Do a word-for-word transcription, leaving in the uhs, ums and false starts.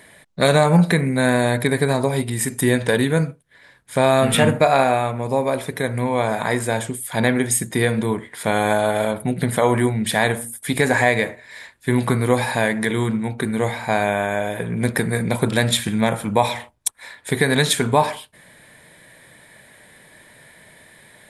انا ممكن آه، كده كده هروح يجي ست ايام تقريبا. فمش عارف امم. بقى موضوع بقى الفكره ان هو عايز اشوف هنعمل ايه في الست ايام دول. فممكن في اول يوم مش عارف في كذا حاجه. في ممكن نروح آه، الجالون، ممكن نروح آه، ممكن ناخد لانش في المر في البحر. فكره ان اللانش في البحر